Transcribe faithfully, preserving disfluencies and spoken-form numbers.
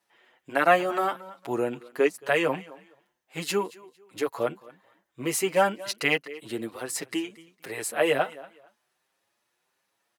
ᱱᱟᱨᱟᱭᱚᱱᱟᱜ ᱯᱩᱨᱚᱱ ᱠᱟᱹᱡ ᱛᱟᱭᱚᱢ ᱦᱤᱡᱩᱜ ᱡᱚᱠᱷᱚᱱ ᱢᱤᱥᱤᱜᱟᱱ ᱥᱴᱮᱴ ᱤᱭᱩᱱᱤᱵᱷᱟᱨᱥᱤᱴᱤ ᱯᱨᱮᱥ ᱟᱭᱟᱜ